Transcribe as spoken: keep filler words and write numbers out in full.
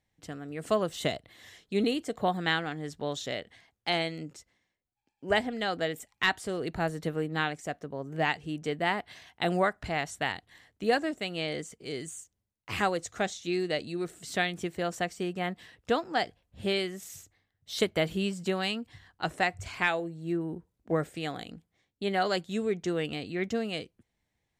to him, you're full of shit. You need to call him out on his bullshit and let him know that it's absolutely positively not acceptable that he did that, and work past that. The other thing is, is how it's crushed you, that you were starting to feel sexy again. Don't let his shit that he's doing affect how you were feeling. You know, like you were doing it. You're doing it